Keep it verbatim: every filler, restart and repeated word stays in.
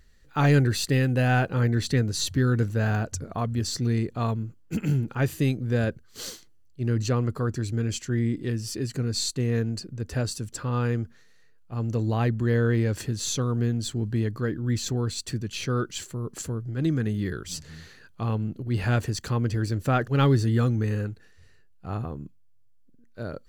I understand that. I understand the spirit of that, obviously. Um, I think that, you know, John MacArthur's ministry is is going to stand the test of time. Um, the library of his sermons will be a great resource to the church for, for many, many years. Mm-hmm. Um, we have his commentaries. In fact, when I was a young man, um, uh,